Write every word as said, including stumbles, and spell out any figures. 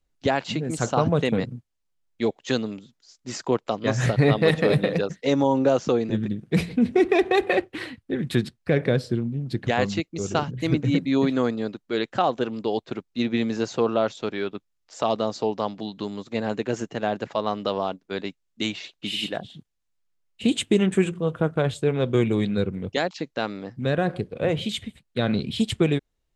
Gerçek Ne, mi saklambaç sahte mı mi? oynadın? Yok canım, Discord'dan Ya, nasıl saklambaç oynayacağız? Among Us ne oynadık. bileyim. Ne bileyim, çocuk arkadaşlarım deyince kafam Gerçek mi gitti oraya. sahte mi diye bir oyun oynuyorduk. Böyle kaldırımda oturup birbirimize sorular soruyorduk. Sağdan soldan bulduğumuz, genelde gazetelerde falan da vardı böyle değişik bilgiler. Hiç benim çocukluk arkadaşlarımla böyle oyunlarım yok. Gerçekten mi? Merak et. E, hiçbir yani hiç böyle